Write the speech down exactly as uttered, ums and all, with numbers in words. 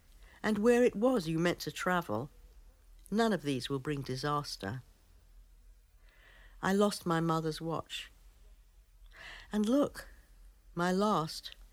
And where it was you meant to travel, none of these will bring disaster. I lost my mother's watch. And look, my last